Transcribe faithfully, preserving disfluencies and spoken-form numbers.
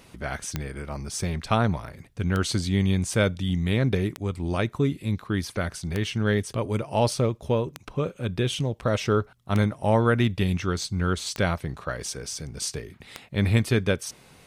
vaccinated on the same timeline. The nurses union said the mandate would likely increase vaccination rates, but would also, quote, put additional pressure on an already dangerous nurse staffing crisis in the state, and hinted that